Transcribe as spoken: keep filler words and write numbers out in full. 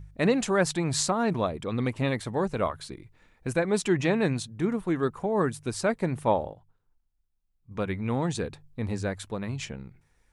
An interesting sidelight on the mechanics of orthodoxy is that Mister Jennens dutifully records the second fall, but ignores it in his explanation.